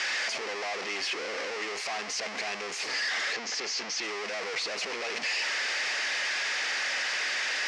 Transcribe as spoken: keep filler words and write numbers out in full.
That's what a lot of these, or, or you'll find some kind of consistency or whatever. So that's what like.